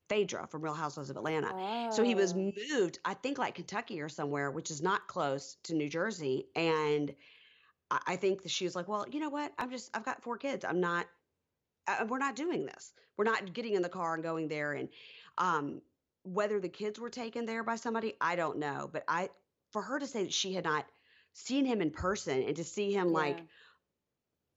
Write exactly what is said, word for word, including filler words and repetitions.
Phaedra from Real Housewives of Atlanta. Oh. So he was moved, I think like Kentucky or somewhere, which is not close to New Jersey. And I, I think that she was like, well, you know what? I'm just, I've got four kids. I'm not, uh, we're not doing this. We're not getting in the car and going there. And um, whether the kids were taken there by somebody, I don't know. But I, for her to say that she had not seen him in person and to see him yeah. like